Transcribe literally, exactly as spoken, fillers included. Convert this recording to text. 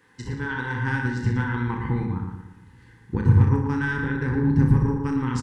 اجتماعنا هذا اجتماعا مرحوما، وتفرقنا بعده تفرقا معصوما.